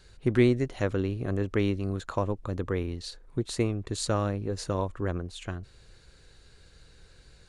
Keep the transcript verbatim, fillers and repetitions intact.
He breathed heavily, and his breathing was caught up by the breeze, which seemed to sigh a soft remonstrance.